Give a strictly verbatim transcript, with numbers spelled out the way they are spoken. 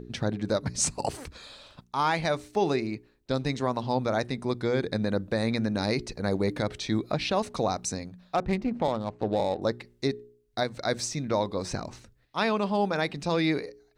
and try to do that myself. I have fully done things around the home that I think look good, and then a bang in the night, and I wake up to a shelf collapsing, a painting falling off the wall. Like it, I've I've seen it all go south. I own a home, and I can tell you,